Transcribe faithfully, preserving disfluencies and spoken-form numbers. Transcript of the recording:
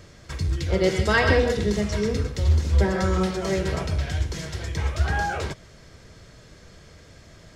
And it's my pleasure to present to you Brown Rainbow.